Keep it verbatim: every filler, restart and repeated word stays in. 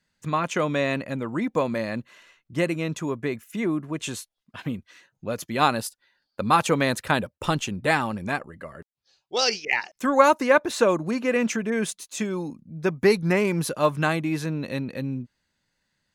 Macho Man and the Repo Man getting into a big feud, which is, I mean, let's be honest, the Macho Man's kind of punching down in that regard. Well, yeah. Throughout the episode, we get introduced to the big names of nineties and, and, and